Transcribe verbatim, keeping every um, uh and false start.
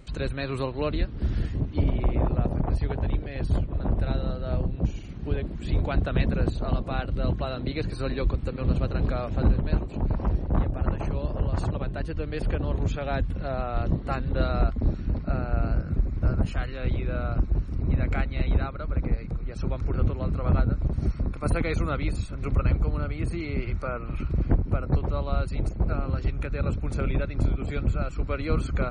tres mesos al Glòria i l'afectació que tenim és una entrada d'uns poder cinquanta metres a la part del Pla d'en Bigues, que és el lloc on també on es va trencar fa tres mesos, i a part d'això l'avantatge també és que no ha arrossegat eh, tant de, eh, de deixalla i de, i de canya i d'arbre, perquè ja s'ho van portar tot l'altra vegada. El que passa que és un avís, ens ho prenem com un avís i, i per, per tota les, la gent que té responsabilitat, institucions superiors que